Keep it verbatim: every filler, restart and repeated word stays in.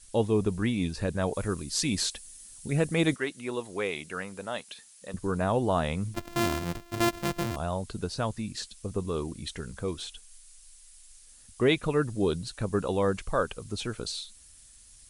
Although the breeze had now utterly ceased, we had made a great deal of way during the night, and were now lying a mile to the southeast of the low eastern coast. Grey-coloured woods covered a large part of the surface.